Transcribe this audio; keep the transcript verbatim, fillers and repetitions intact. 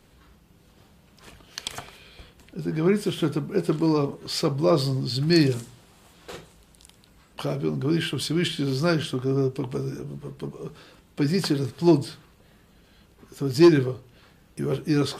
Это говорится, что это, это было соблазн змея. Он говорит, что Всевышний знает, что когда пойдите этот плод этого дерева и, и